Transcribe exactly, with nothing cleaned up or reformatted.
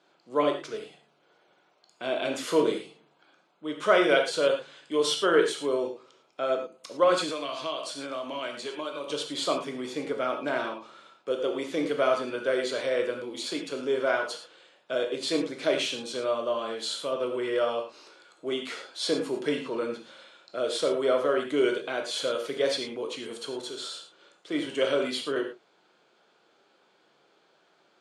rightly uh, and fully. We pray that uh, your spirits will uh, write it on our hearts and in our minds. It might not just be something we think about now, but that we think about in the days ahead, and that we seek to live out uh, its implications in our lives. Father, we are weak, sinful people, and uh, so we are very good at uh, forgetting what you have taught us. Please, would your Holy Spirit